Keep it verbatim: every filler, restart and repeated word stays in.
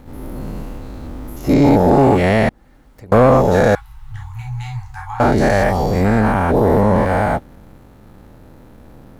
ที่ผู้แย่ถึงแม้จะอยู่นิ่งๆแต่ว่าแย่ของหน้าครับ